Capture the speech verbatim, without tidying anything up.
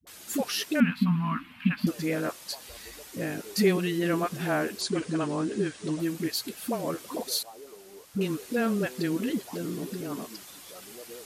forskare som har presenterat eh, teorier om att det här skulle kunna vara en utomjordisk farkost. Inte en meteorit eller någonting annat.